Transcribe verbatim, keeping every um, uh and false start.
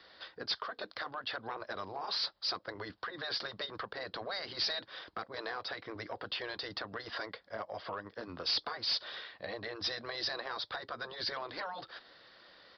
Its cricket coverage had run at a loss, something we've previously been prepared to wear, he said, but we're now taking the opportunity to rethink our offering in the space. And N Z Me's in-house paper, the New Zealand Herald,